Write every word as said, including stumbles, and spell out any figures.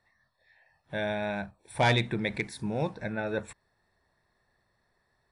uh, file it to make it smooth, another